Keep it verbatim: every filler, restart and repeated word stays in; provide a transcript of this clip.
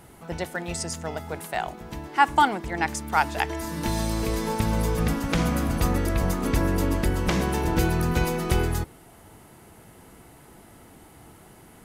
the different uses for liquid fill. Have fun with your next project.